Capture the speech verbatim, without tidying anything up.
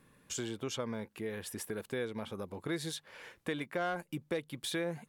συζητούσαμε και στις τελευταίες μας ανταποκρίσεις, τελικά υπέκυψε